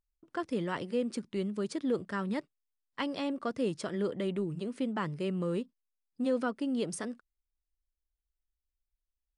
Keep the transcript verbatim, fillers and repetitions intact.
các thể loại game trực tuyến với chất lượng cao nhất. Anh em có thể chọn lựa đầy đủ những phiên bản game mới. Nhờ vào kinh nghiệm sẵn